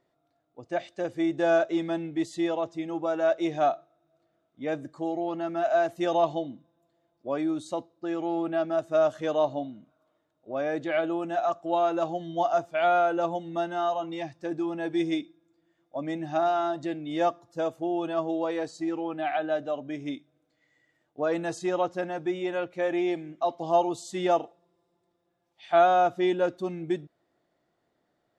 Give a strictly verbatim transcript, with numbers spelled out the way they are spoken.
وتحتفي دائما بسيرة نبلائها يذكرون مآثرهم ويسطرون مفاخرهم ويجعلون أقوالهم وأفعالهم منارا يهتدون به ومنهاجا يقتفونه ويسيرون على دربه. وإن سيرة نبينا الكريم أطهر السير حافلة